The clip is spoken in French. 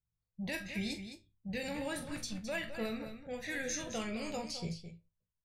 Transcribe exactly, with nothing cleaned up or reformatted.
Depuis, de nombreuses boutiques Bolcom ont vu le jour dans le monde entier.